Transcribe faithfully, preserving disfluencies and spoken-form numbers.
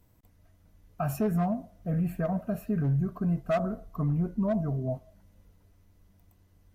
À seize ans, elle lui fait remplacer le vieux connétable comme lieutenant du roi.